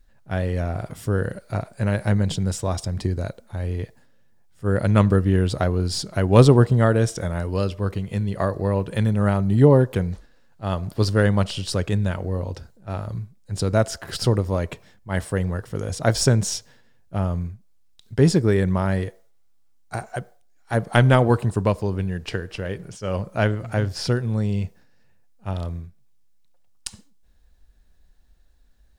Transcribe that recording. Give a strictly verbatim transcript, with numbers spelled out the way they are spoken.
I, uh, for, uh, and I, I mentioned this last time too, that I, for a number of years, I was, I was a working artist and I was working in the art world in and around New York, and, um, was very much just like in that world. Um, and so that's sort of like my framework for this. I've since, um, basically in my, I, I I've, I'm now working for Buffalo Vineyard Church, right? So I've, I've certainly, um,